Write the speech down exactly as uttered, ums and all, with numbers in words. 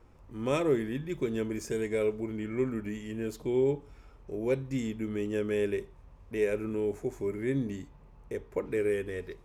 maaroye liɗɗi ko ñamri Sénégal ɓurdi lollude. UNESCO waddi ɗum e ñamele ɗe aduna o fof rendi e poɗɗe renede.